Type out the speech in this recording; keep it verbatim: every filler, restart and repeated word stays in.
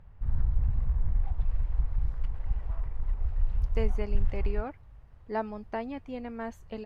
Desde el interior, la montaña tiene más el